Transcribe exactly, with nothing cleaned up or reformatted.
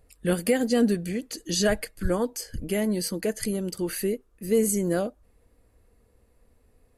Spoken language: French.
Leur gardien de but, Jacques Plante, gagne son quatrième trophée Vézina.